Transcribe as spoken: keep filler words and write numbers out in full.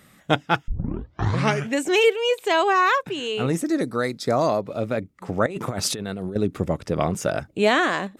This made me so happy. And Lisa did a great job of a great question and a really provocative answer. Yeah.